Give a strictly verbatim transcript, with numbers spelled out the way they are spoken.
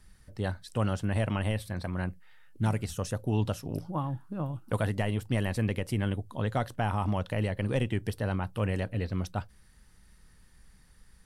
ja toinen on semmoinen Hermann Hessen semmoinen Narkissos ja kultasuu, wow, joo. joka sitten jäi just mieleen sen takia, että siinä oli, oli kaksi päähahmoa, jotka eli aika niin erityyppistä elämää, toinen eli, eli semmoista